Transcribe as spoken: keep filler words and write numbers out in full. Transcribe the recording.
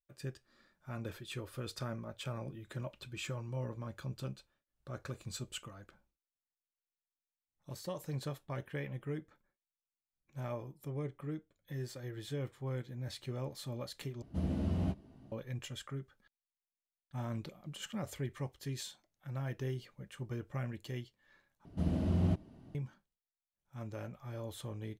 And if it's your first time on my channel, you can opt to be shown more of my content by clicking subscribe. I'll start things off by creating a group. Now the word group is a reserved word in S Q L, so let's keep it interest group. And I'm just going to have three properties: an I D, which will be the primary key, and then I also need